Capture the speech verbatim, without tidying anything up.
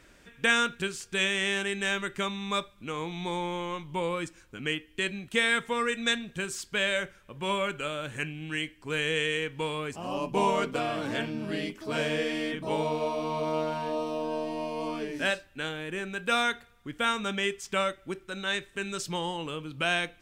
Down to stand, he never come up no more, boys. The mate didn't care, for he'd men to spare. Aboard the Henry Clay, boys. Aboard the Henry Clay, boys. That night in the dark, we found the mate stark, with the knife in the small of his back.